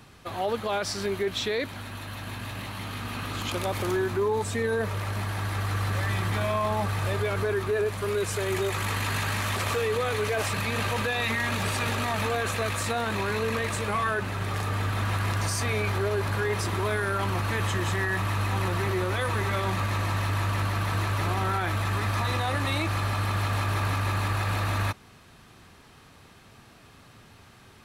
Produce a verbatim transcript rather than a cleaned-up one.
All the glass is in good shape. Let's check out the rear duals here. There you go. Maybe I better get it from this angle. I'll tell you what, we got us a beautiful day here in the Pacific Northwest. That sun really makes it hard to see. Really creates a glare on the pictures here on the video. There we go. All right, pretty clean underneath.